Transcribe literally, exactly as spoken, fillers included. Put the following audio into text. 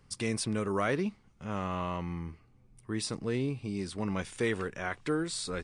He's gained some notoriety um, recently. He is one of my favorite actors. I